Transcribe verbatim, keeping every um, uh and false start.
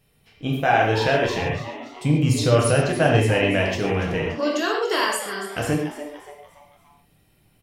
این فردا شبشه. تو این بیست و چهار ساعت که فلای سر این بچه اومده. کجا بوده اصلا؟ اصلا